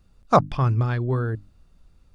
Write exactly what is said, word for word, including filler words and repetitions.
Upon my word.